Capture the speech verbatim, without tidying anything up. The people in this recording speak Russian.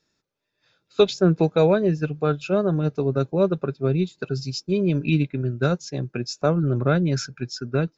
Собственно, толкование Азербайджаном этого доклада противоречит разъяснениям и рекомендациям, представленным ранее сопредседателем